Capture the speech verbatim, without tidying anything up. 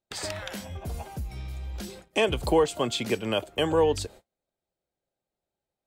And of course, once you get enough emeralds